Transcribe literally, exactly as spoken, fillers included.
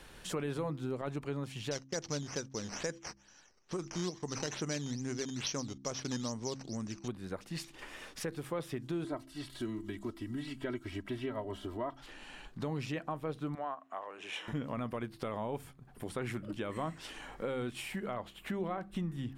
sur les ondes de Radio Présence Figeac quatre-vingt-dix-sept virgule sept. Toujours comme chaque semaine, une nouvelle émission de Passionnément Vôtre où on découvre des artistes. Cette fois, c'est deux artistes du côté musical que j'ai plaisir à recevoir. Donc, j'ai en face de moi, alors, je, on en parlait tout à l'heure en off, pour ça que je le dis avant, euh, alors Stuart Kindy.